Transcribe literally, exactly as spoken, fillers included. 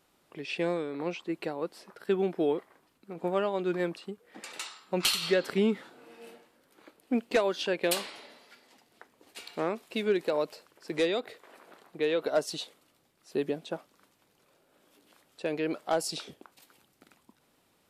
Les chiens euh, mangent des carottes, c'est très bon pour eux. Donc on va leur en donner un petit, en petite gâterie. Une carotte chacun. Hein? Qui veut les carottes? C'est Gaïoc? Gaïoc, assis. C'est bien, tiens. Tiens, Grim, assis.